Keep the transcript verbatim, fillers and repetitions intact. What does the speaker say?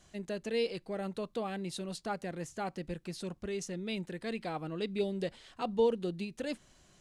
trentatré e quarantotto anni sono state arrestate perché sorprese mentre caricavano le bionde a bordo di tre